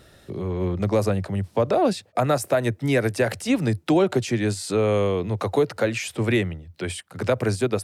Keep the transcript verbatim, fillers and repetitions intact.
э, на глаза никому не попадалась, она станет не радиоактивной только через э, ну, какое-то количество времени. То есть, когда произойдет